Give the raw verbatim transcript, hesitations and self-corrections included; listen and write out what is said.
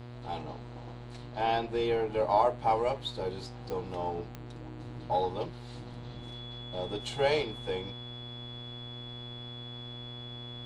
I don't know. And there there are power-ups. I just don't know all of them. Uh, the train thing.